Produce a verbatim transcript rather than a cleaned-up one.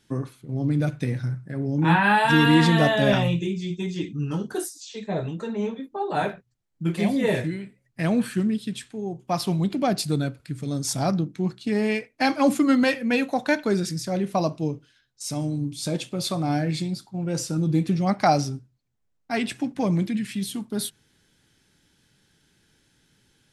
Earth, o Homem da Terra. É o homem de origem da Ah, Terra. entendi, entendi. Nunca assisti, cara. Nunca nem ouvi falar. Do É que que um é? filme, é um filme que, tipo, passou muito batido na época que foi lançado, porque é, é um filme me- meio qualquer coisa, assim. Você olha e fala, pô, são sete personagens conversando dentro de uma casa. Aí, tipo, pô, é muito difícil o pessoal